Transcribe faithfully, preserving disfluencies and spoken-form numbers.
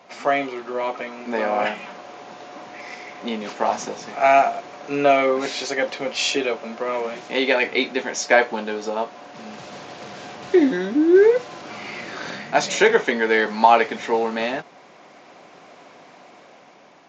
frames are dropping. They uh, are. You need a processor. Uh, no, it's just I got too much shit open, probably. Yeah, you got like eight different Skype windows up. That's Triggerfinger there, modded controller, man.